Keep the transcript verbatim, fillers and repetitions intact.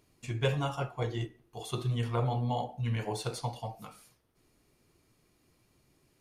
Monsieur Bernard Accoyer, pour soutenir l'amendement numéro sept cent trente-neuf.